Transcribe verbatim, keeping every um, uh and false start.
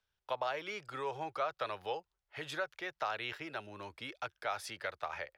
قبائلی گروہوں کا تنوع ہجرت کے تاریخی نمونوں کی عکاسی کرتا ہے۔